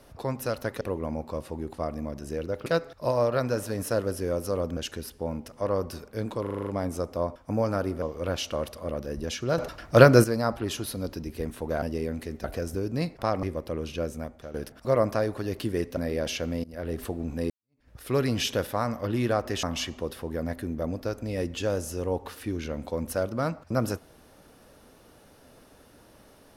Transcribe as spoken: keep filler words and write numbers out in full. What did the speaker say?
Koncertekkel, programokkal fogjuk várni majd az érdeklőket. A rendezvény szervezője az Arad Központ, Arad önkormányzata, a Molnár Riva Restart Arad Egyesület. A rendezvény április huszonötödikén fog megyei önként kezdődni, pár hivatalos jazznap előtt. Garantáljuk, hogy egy kivételi esemény elé fogunk nézni. Florin Stefán a lírát és ánsipot fogja nekünk bemutatni egy jazz rock fusion koncertben. A Nemzet